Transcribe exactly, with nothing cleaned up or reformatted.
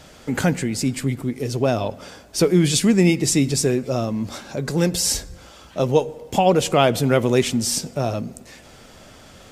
countries each week as well. So it was just really neat to see just a, um, a glimpse of what Paul describes in Revelations um,